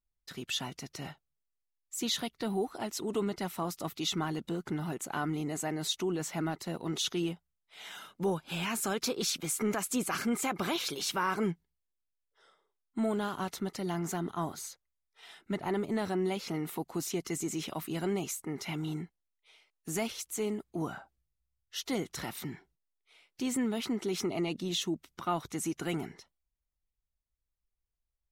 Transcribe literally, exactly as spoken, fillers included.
Trieb schaltete. Sie schreckte hoch, als Udo mit der Faust auf die schmale Birkenholzarmlehne seines Stuhles hämmerte und schrie: »Woher sollte ich wissen, dass die Sachen zerbrechlich waren?« Mona atmete langsam aus. Mit einem inneren Lächeln fokussierte sie sich auf ihren nächsten Termin. sechzehn Uhr. Stilltreffen. Diesen wöchentlichen Energieschub brauchte sie dringend.